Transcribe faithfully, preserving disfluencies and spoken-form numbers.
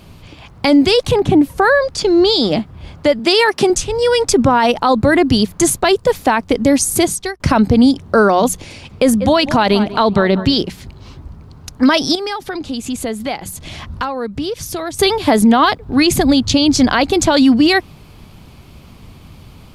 And they can confirm to me that they are continuing to buy Alberta beef despite the fact that their sister company, Earls, is boycotting, boycotting Alberta, Alberta beef. My email from Casey says this: our beef sourcing has not recently changed, and I can tell you we are